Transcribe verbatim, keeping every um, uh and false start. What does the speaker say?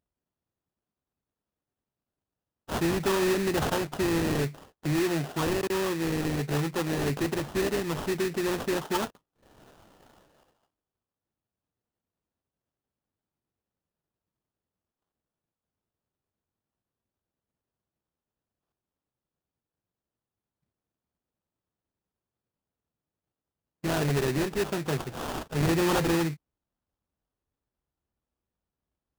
Sí, todo bien, mira, sabes que te vi en un juego de preguntas de qué prefieres, no sé qué te gustaría jugar. Claro, mira, yo empiezo entonces. Aquí tengo una pregunta.